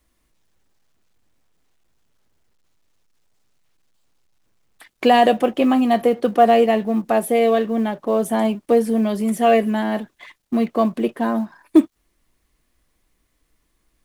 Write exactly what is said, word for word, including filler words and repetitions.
Claro, porque imagínate tú para ir a algún paseo, alguna cosa, y pues uno sin saber nadar, muy complicado.